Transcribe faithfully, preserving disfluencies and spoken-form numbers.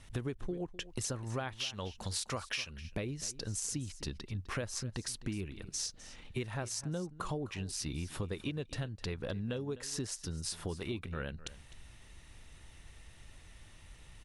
The report is a rational construction based and seated in present experience. It has no cogency for the inattentive and no existence for the ignorant.